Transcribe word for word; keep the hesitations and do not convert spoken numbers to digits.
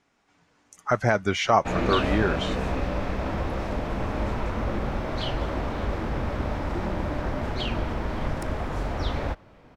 I've had this shop for thirty years.